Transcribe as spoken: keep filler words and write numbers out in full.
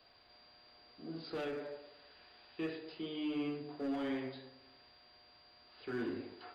looks like fifteen point three.